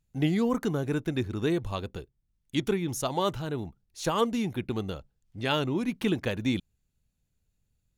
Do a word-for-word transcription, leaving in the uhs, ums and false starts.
New York നഗരത്തിന്റെ ഹൃദയഭാഗത്ത് ഇത്രയും സമാധാനവും ശാന്തിയും കിട്ടുമെന്ന് ഞാൻ ഒരിക്കലും കരുതിയില്ല.